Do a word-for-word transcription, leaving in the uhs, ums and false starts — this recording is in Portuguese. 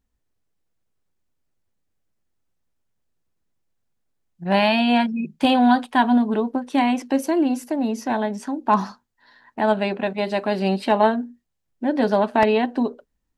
Véi, a gente- tem uma que tava no grupo que é especialista nisso, ela é de São Paulo. Ela veio pra viajar com a gente, ela, meu Deus, ela faria tudo.